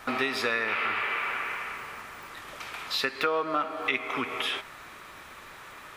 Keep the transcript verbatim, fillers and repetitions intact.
Un désert. Cet homme écoute.